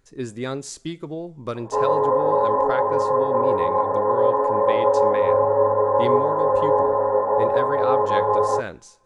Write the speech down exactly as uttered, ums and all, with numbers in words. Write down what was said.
is the unspeakable but intelligible and practicable meaning of the world conveyed to man, the immortal pupil in every object of sense,